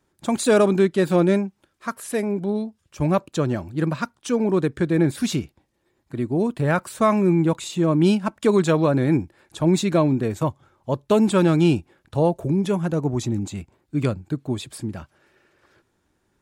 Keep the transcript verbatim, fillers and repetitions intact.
청취자 여러분들께서는 학생부 종합전형, 이른바 학종으로 대표되는 수시, 그리고 대학 수학능력시험이 합격을 좌우하는 정시 가운데에서 어떤 전형이 더 공정하다고 보시는지 의견 듣고 싶습니다.